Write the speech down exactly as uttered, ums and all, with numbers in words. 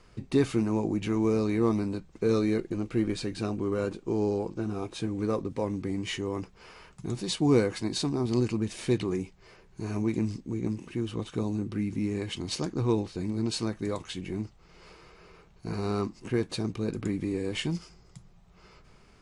different than what we drew earlier on in the earlier in the previous example. We had O, then R two without the bond being shown. Now if this works, and it's sometimes a little bit fiddly, uh, we can we can use what's called an abbreviation. I select the whole thing, then I select the oxygen, um, create template abbreviation,